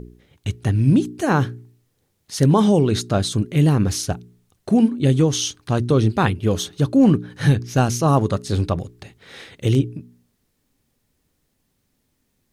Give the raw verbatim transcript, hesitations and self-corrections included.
että mitä se mahdollistaisi sun elämässä, kun ja jos, tai toisinpäin, jos ja kun sä saavutat sen sun tavoitteen. Eli